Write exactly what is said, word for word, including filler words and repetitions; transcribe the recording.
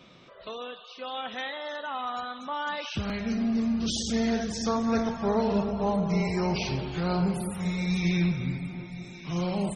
Put your head on my shining in the sand, sound like a pearl upon the ocean. Come and feel me. Oh.